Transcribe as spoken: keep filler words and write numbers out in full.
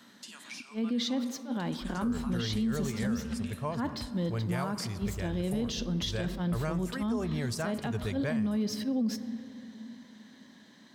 Der Geschäftsbereich Ramph Machine Systems hat mit Mark Iskarewitsch und Stefan Forutan seit April ein neues Führungs-